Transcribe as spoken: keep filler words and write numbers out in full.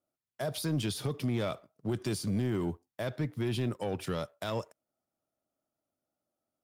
Epson just hooked me up with this new Epic Vision Ultra L